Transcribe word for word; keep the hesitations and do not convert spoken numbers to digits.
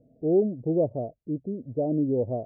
ಓಂ ಭುವಃ ಇತಿ ಜಾನುಯೋಃ